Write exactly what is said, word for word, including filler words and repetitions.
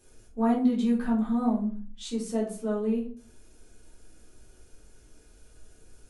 "When did you come home?" she said slowly.